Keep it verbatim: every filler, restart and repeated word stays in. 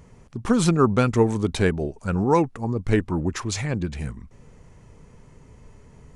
The prisoner bent over the table and wrote on the paper which was handed him.